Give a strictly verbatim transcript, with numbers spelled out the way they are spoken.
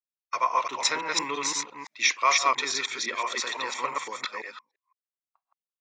Aber auch Dozenten nutzen die Sprachsynthese für die Aufzeichnung von Vorträgen.